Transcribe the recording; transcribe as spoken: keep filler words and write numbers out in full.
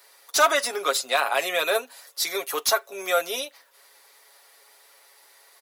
복잡해지는 것이냐, 아니면은 지금 교착 국면이